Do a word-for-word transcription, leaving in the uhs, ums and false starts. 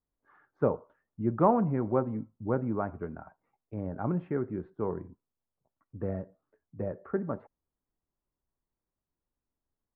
So you're going here whether you whether you like it or not. And I'm going to share with you a story that that pretty much